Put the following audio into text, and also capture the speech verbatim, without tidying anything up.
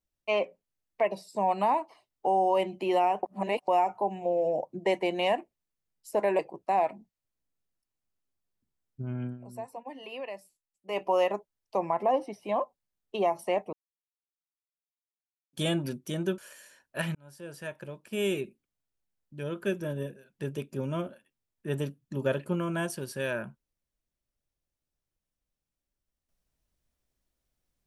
eh, persona o entidad no le pueda como detener sobre lo ejecutar. O Mm, sea, somos libres de poder tomar la decisión y hacerlo. entiendo, entiendo. Ay, no sé, o sea, creo que yo creo que desde, desde que uno, desde el lugar que uno nace, o sea,